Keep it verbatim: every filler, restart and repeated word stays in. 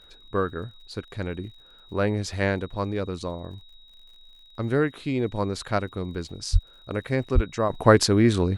Burger, said Kennedy, laying his hand upon the other's arm. I'm very keen upon this catacomb business, and I can't let it drop quite so easily.